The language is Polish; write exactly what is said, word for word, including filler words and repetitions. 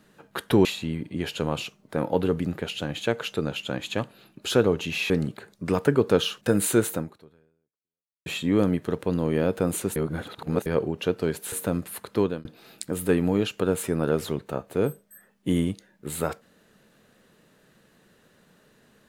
który, jeśli jeszcze masz tę odrobinkę szczęścia, krztynę szczęścia, przerodzi się wynik. Dlatego też ten system, który wymyśliłem i proponuję, ten system, który ja uczę, to jest system, w którym zdejmujesz presję na rezultaty i za